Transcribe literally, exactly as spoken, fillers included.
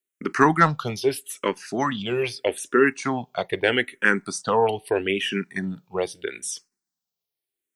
The program consists of four years of spiritual, academic and pastoral formation in residence.